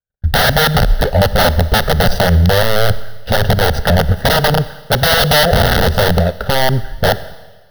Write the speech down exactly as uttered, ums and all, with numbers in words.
The author of the book of the same name, Candidates Guide to Freedom, available at A S A dot com.